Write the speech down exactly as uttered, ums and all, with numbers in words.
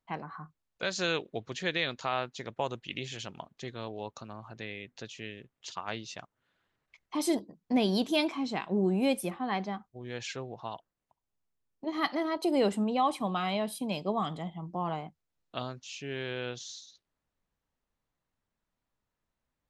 开了哈。但是我不确定它这个报的比例是什么，这个我可能还得再去查一下。它是哪一天开始啊？五月几号来着？五月十五号，那它那它这个有什么要求吗？要去哪个网站上报了呀？嗯，去